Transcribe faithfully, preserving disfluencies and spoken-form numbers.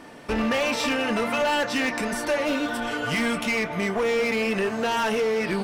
The nation of logic and state, you keep me waiting and I hate it.